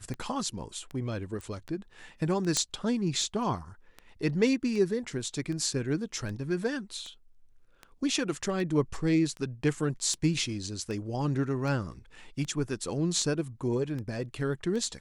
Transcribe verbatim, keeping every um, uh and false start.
of the cosmos, we might have reflected, and on this tiny star, it may be of interest to consider the trend of events. We should have tried to appraise the different species as they wandered around, each with its own set of good and bad characteristics.